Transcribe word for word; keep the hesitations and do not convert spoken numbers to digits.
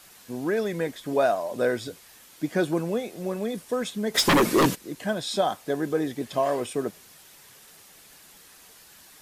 really mixed well. There's because when we when we first mixed it, it, it kind of sucked. Everybody's guitar was sort of